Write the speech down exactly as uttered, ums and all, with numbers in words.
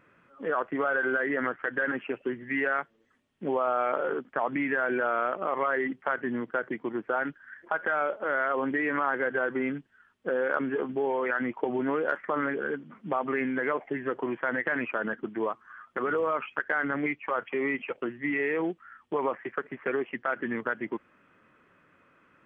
اعتبارا لأيام سردان الشيخ تجدية وتعبيدا للرأي فاتن وكاتي كردستان حتى وندي ما قادرين بو يعني كوبونوي أصلا بابلين لقوا حزب كردستان كان يشانك الدواء لبلو اشتكى نموي شوارشوي الشيخ تجدية وبصفتي سروشي فاتن وكاتي كردستان